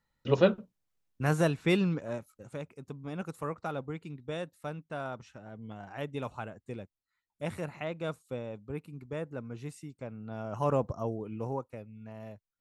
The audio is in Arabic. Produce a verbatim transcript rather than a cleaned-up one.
له فيلم. نزل فيلم آه، فاك... انت بما انك اتفرجت على بريكنج باد فانت مش ه- م- عادي لو حرقت لك اخر حاجة في بريكنج باد لما جيسي كان آه، هرب او اللي هو كان